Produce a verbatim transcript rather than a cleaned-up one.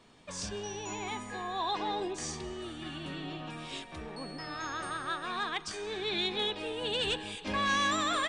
不拿纸笔，拿